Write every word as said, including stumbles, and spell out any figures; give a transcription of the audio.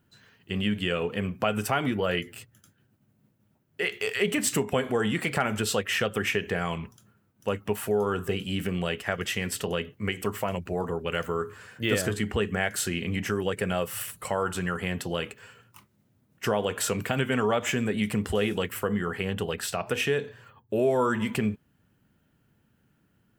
in Yu-Gi-Oh! And by the time you like, it, it gets to a point where you can kind of just like shut their shit down, like before they even like have a chance to like make their final board or whatever. Yeah. Just because you played Maxi and you drew like enough cards in your hand to like draw like some kind of interruption that you can play like from your hand to like stop the shit, or you can